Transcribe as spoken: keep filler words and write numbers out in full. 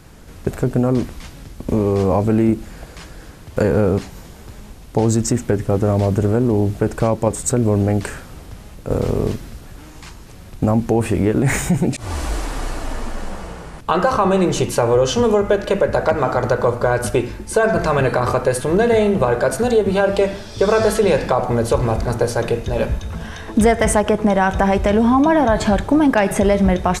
Պետք է գնալ ավելի պոզիտիվ պետք է դրամադրվել ու պետք է ապացուցել, որ մենք нам пофиг, էլի։ Անկախ ամեն ինչից սա որոշումը, որ պետք է պետական մակարդակով կայացվի։ Սրանք ընդհանրապես կանխատեսումներ էին, վարկածներ եւ իհարկե Եվրատեսիլի հետ կապ ունեցող մարդկանց տեսակետները։ Ձեր տեսակետները արտահայտելու համար առաջարկում ենք այցելել մեր